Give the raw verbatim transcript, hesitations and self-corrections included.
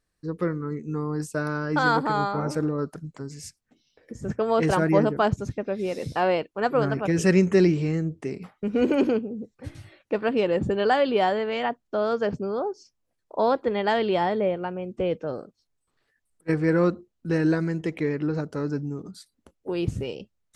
eso, pero no, no está diciendo que no pueda Ajá. hacer lo otro. Entonces, Esto es como eso haría tramposo yo. para estos que prefieres. A ver, una No pregunta hay para que ti. ser inteligente. ¿Qué prefieres? ¿Tener la habilidad de ver a todos desnudos o tener la habilidad de leer la mente de todos? Prefiero leer la mente que verlos a todos desnudos. Uy, sí.